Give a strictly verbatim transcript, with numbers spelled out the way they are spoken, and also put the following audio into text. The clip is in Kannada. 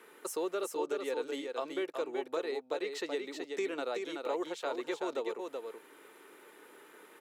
ಸೋದರ ಸೋದರಿಯರಲ್ಲಿ ಅಂಬೇಡ್ಕರ್ ಒಬ್ಬರೇ ಪರೀಕ್ಷೆಯಲ್ಲಿ ಉತ್ತೀರ್ಣರಾಗಿ ಪ್ರೌಢಶಾಲೆಗೆ ಹೋದವರು.